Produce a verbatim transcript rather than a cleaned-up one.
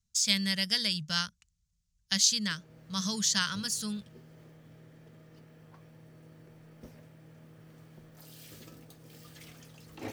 ꯁꯦꯟꯅꯔꯒ ꯂꯩꯕ ꯑꯁꯤꯅ ꯃꯍꯧꯁꯥ ꯑꯃꯁꯨꯡ